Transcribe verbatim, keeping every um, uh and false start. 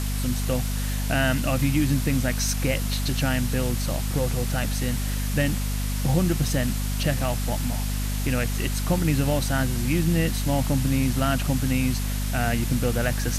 some stuff, um, or if you're using things like Sketch to try and build sort of prototypes in, then one hundred percent check out Botmock. You know, it's, it's companies of all sizes are using it, small companies, large companies. Uh, you can build Alexa